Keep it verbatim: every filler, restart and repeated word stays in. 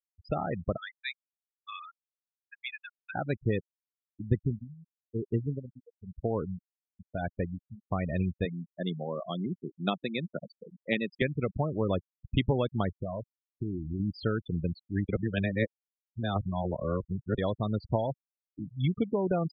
side, but I think, uh, I mean, an advocate, the convenience isn't going to be as important. The fact that you can't find anything anymore on YouTube, nothing interesting, and it's getting to the point where like people like myself who research and been reading every minute now and all our videos on this call, you could go down